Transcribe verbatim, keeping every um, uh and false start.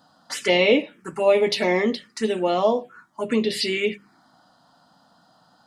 next day, the boy returned to the well, hoping to see